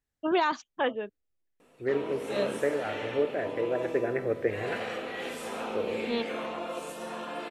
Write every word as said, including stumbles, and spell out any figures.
तुम्हें आस पास। बिल्कुल सही बात है, होता है कई बार ऐसे गाने होते हैं ना, तो हम्म।